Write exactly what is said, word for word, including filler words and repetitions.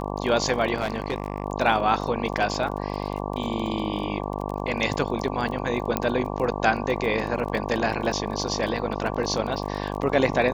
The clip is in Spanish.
yo hace varios años que trabajo en mi casa y en estos últimos años me di cuenta de lo importante que es de repente las relaciones sociales con otras personas, porque al estar